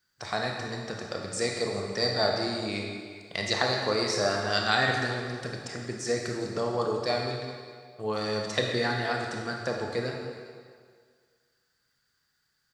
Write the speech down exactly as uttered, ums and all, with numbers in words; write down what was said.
امتحانات إن أنت تبقى بتذاكر ومتابع دي يعني دي حاجة كويسة، أنا أنا عارف دايمًا إن أنت بتحب تذاكر وتدوّر وتعمل، وبتحب يعني قعدة المكتب وكده.